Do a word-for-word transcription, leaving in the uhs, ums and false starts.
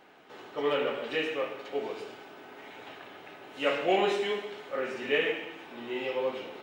коммунального хозяйства области. Я полностью разделяю мнение Волокжанина.